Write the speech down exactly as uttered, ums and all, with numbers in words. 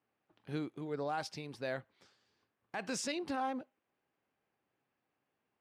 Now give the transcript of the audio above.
who, who were the last teams there. At the same time,